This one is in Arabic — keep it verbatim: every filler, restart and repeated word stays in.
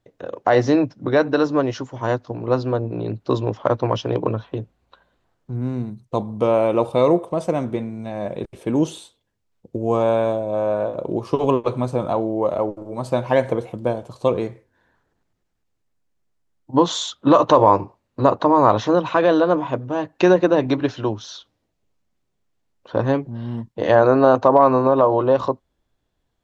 عايزين بجد لازم يشوفوا حياتهم، لازم ينتظموا في حياتهم عشان يبقوا ناجحين. مم. طب آه، لو خيروك مثلا بين آه، الفلوس و... وشغلك مثلا، او او مثلا حاجه انت بتحبها، تختار ايه؟ بص، لا طبعا، لا طبعا، علشان الحاجة اللي أنا بحبها كده كده هتجيب لي فلوس. فاهم؟ مم. يعني أنا طبعا، أنا لو ليا خطة